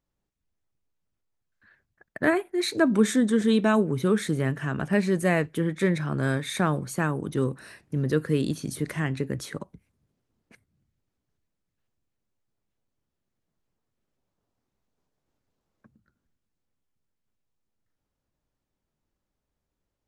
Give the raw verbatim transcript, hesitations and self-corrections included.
哎，那是那不是就是一般午休时间看吗？他是在就是正常的上午、下午就你们就可以一起去看这个球。